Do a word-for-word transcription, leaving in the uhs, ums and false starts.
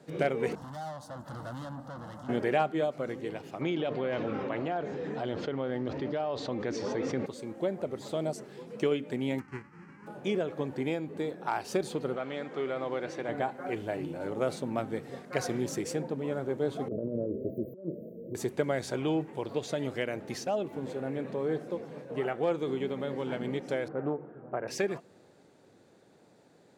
tarde quimioterapia para que la familia pueda acompañar al enfermo diagnosticado. Son casi seiscientas cincuenta personas que hoy tenían que ir al continente a hacer su tratamiento y lo van a poder hacer acá en la isla. De verdad son más de casi mil seiscientos millones de pesos que ponen a disposición del sistema de salud por dos años garantizado el funcionamiento de esto y el acuerdo que yo tomé con la ministra de Salud para hacer esto.